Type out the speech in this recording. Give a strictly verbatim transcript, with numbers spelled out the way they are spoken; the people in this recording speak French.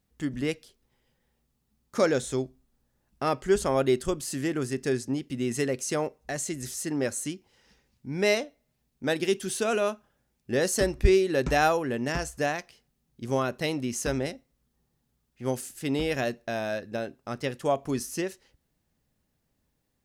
publics colossaux. En plus, on va avoir des troubles civils aux États-Unis puis des élections assez difficiles, merci. Mais, malgré tout ça, là, le S and P, le Dow, le Nasdaq, ils vont atteindre des sommets. Ils vont finir à, à, dans, en territoire positif.